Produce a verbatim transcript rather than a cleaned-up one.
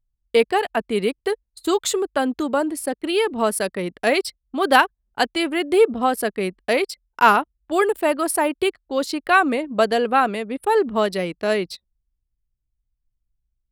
एकर अतिरिक्त सूक्ष्मतन्तुबन्ध सक्रिय भऽ सकैत अछि मुदा अतिवृद्धि भऽ सकैत अछि आ पूर्ण फैगोसाइटिक कोशिकामे बदलबामे विफल भऽ जाइत अछि।